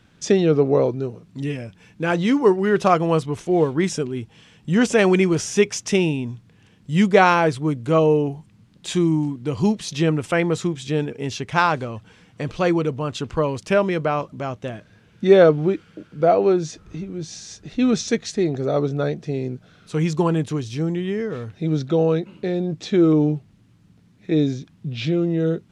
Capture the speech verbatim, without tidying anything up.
senior of the world knew him. Yeah. Now, you were we were talking once before recently. You're saying when he was sixteen, you guys would go to the Hoops Gym, the famous Hoops Gym in Chicago, and play with a bunch of pros. Tell me about, about that. Yeah, we that was he was he was sixteen because I was nineteen. So he's going into his junior year, or? He was going into his junior